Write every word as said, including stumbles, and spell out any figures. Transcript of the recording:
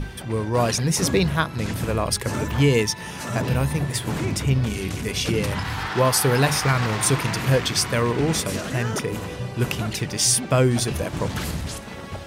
will rise, and this has been happening for the last couple of years, uh, but I think this will continue this year. Whilst there are less landlords looking to purchase, there are also plenty looking to dispose of their property.